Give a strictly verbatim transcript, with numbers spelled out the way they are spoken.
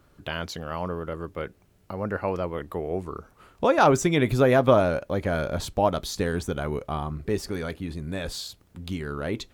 dancing around or whatever, but I wonder how that would go over. Well, yeah, I was thinking it because I have a like a, a spot upstairs that I would um basically like using this gear, right?